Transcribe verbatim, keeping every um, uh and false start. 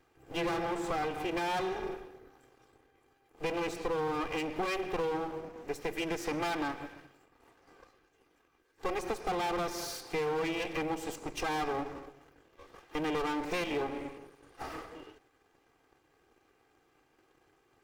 Llegamos al final de nuestro encuentro de este fin de semana con estas palabras que hoy hemos escuchado en el Evangelio.